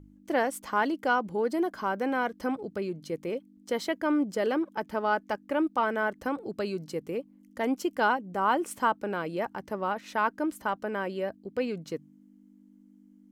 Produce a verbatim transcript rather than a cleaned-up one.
अत्र स्थालिका भोजनखादनार्थम् उपयुज्यते, चषकं जलम् अथवा तक्रं पानार्थम् उपयुज्यते, कञ्चिका दाल् स्थापनाय अथवा शाकं स्थापनाय उपयुज्यते।